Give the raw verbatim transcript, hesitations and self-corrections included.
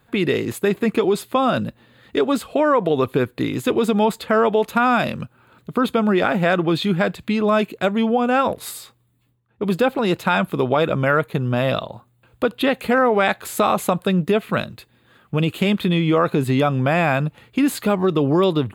happy days. They think it was fun. It was horrible, the fifties. It was a most terrible time. The first memory I had was you had to be like everyone else. It was definitely a time for the white American male. But Jack Kerouac saw something different. When he came to New York as a young man, he discovered the world of